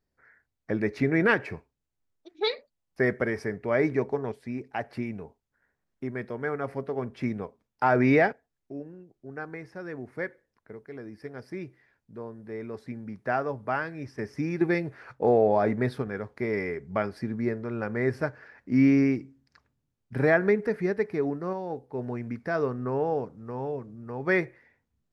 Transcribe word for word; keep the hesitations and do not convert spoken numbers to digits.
El de Chino y Nacho. Ujú. Se presentó ahí, yo conocí a Chino y me tomé una foto con Chino. Había un- una mesa de buffet, creo que le dicen así, donde los invitados van y se sirven, o hay mesoneros que van sirviendo en la mesa. Y realmente fíjate que uno como invitado no, no, no ve.